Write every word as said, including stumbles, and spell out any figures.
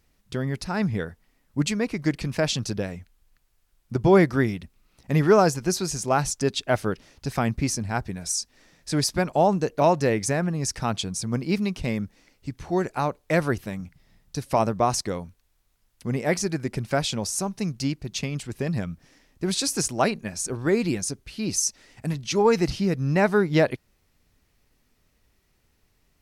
during your time here. Would you make a good confession today?" The boy agreed, and he realized that this was his last-ditch effort to find peace and happiness. So he spent all, all day examining his conscience, and when evening came, he poured out everything to Father Bosco. When he exited the confessional, something deep had changed within him. There was just this lightness, a radiance, a peace, and a joy that he had never yet experienced.